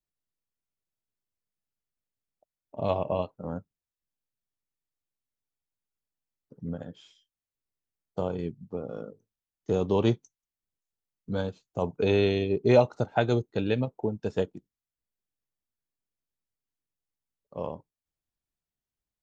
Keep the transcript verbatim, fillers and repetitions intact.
آه، آه، تمام. ماشي. طيب آه، كده دوري. ماشي. طب إيه إيه أكتر حاجة بتكلمك وأنت ساكت؟ آه.